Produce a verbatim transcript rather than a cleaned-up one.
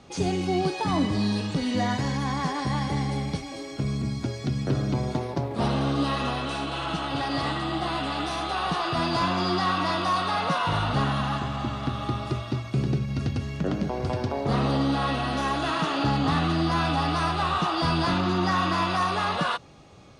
见不到你回来。